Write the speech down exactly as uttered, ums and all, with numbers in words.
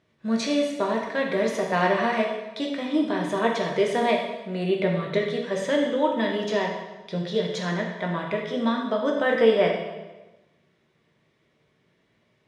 मुझे इस बात का डर सता रहा है कि कहीं बाजार जाते समय मेरी टमाटर की फसल लूट न ली जाए, क्योंकि अचानक टमाटर की मांग बहुत बढ़ गई है।